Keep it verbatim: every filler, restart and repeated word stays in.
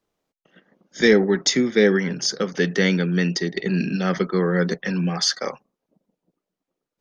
There were two variants of the Danga minted in Novgorod and Moscow.